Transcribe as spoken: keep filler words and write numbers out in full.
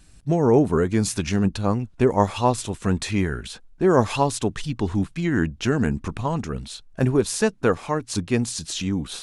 Moreover, against the German tongue, there are hostile frontiers. There are hostile people who fear German preponderance and who have set their hearts against its use.